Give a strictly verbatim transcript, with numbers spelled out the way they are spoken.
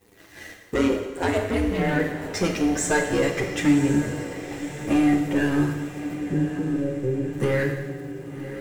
They, I had been there taking psychiatric training, and uh, there